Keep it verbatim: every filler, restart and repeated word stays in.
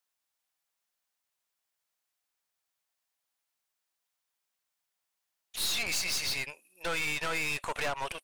Sì, sì, sì, sì, noi, noi copriamo tut-